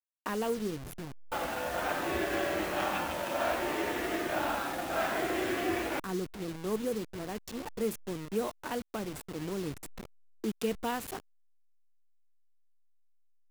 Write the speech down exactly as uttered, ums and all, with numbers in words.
a la audiencia. A lo que el novio de Clarachi respondió al parecer molesto. ¿Y qué pasa?